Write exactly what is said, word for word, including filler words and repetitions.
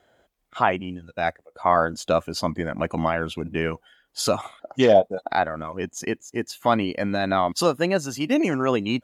hiding in the back of a car and stuff is something that Michael Myers would do. So yeah, I don't know. It's it's it's funny. And then um, so the thing is, is he didn't even really need